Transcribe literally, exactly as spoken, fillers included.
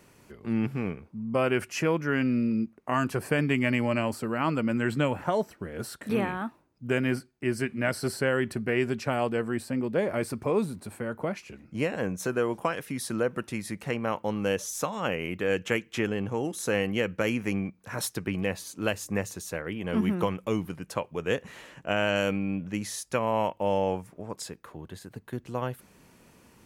Mm-hmm. But if children aren't offending anyone else around them and there's no health risk, yeah. then is is it necessary to bathe a child every single day? I suppose it's a fair question. Yeah, and so there were quite a few celebrities who came out on their side. Uh, Jake Gyllenhaal saying, yeah, bathing has to be ne- less necessary. You know, mm-hmm. we've gone over the top with it. Um, the star of, what's it called? Is it The Good Life?